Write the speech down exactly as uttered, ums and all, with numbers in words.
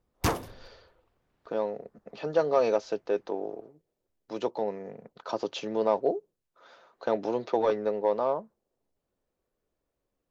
그냥 현장 강의 갔을 때도 무조건 가서 질문하고 그냥 물음표가 있는 거나